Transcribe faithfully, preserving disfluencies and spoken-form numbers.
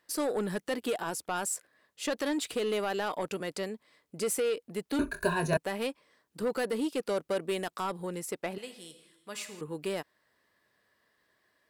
سو انہتر کے آس پاس شطرنج کھیلنے والا آٹومیٹن جسے دی ترک کہا جاتا ہے دھوکہ دہی کے طور پر بے نقاب ہونے سے پہلے ہی مشہور ہو گیا۔